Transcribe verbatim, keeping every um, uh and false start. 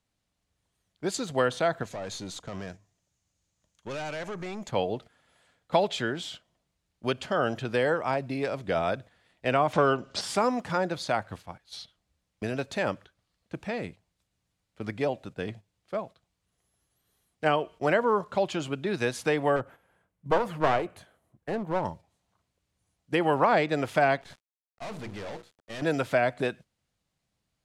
This is where sacrifices come in. Without ever being told, cultures would turn to their idea of God and offer some kind of sacrifice in an attempt to pay for the guilt that they felt. Now, whenever cultures would do this, they were both right and wrong. They were right in the fact of the guilt and in the fact that